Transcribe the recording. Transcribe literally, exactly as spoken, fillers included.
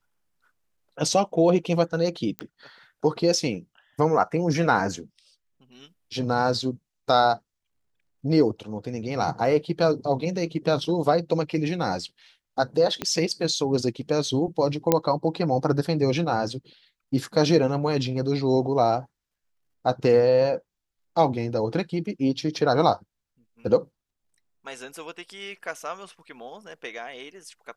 É só a cor e quem vai estar na equipe. Porque, assim, vamos lá, tem um ginásio. Uhum. Ginásio tá neutro, não tem ninguém lá. A equipe, alguém da equipe azul vai e toma aquele ginásio. Até acho que seis pessoas da equipe azul pode colocar um Pokémon para defender o ginásio e ficar gerando a moedinha do jogo lá até alguém da outra equipe ir te tirar de lá. Uhum. Entendeu? Mas antes eu vou ter que caçar meus Pokémons, né? Pegar eles, tipo,